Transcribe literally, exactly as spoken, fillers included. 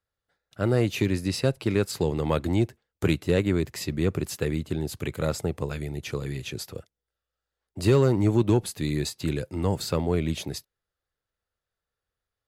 Она и через десятки лет, словно магнит, притягивает к себе представительниц прекрасной половины человечества. Дело не в удобстве ее стиля, но в самой личности.